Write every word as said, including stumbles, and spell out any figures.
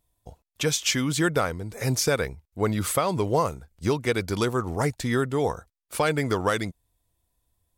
Just choose your diamond and setting. When you've found the one, you'll get it delivered right to your door. Finding the right